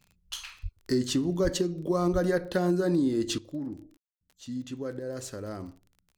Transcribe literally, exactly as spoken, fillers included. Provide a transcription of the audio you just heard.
Ekibuga ky'eggwanga lya Tanzania ekikulu kiyitibwa Dar es Salaam.